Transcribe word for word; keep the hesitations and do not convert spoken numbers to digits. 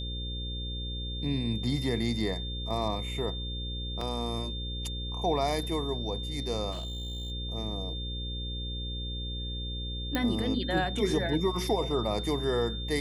嗯，理解理解啊，是，嗯、后来就是我记得，嗯、那你跟嗯，你的就这这个不是是硕士的，就是这。